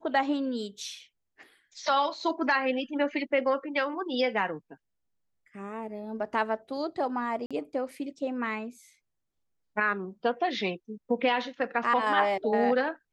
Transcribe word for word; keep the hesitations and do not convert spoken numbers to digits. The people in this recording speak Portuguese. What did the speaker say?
da rinite? Só o suco da rinite e meu filho pegou uma pneumonia, garota. Caramba, tava tu, teu marido, teu filho, quem mais? Ah, tanta gente. Porque a gente foi pra Ah, é, formatura.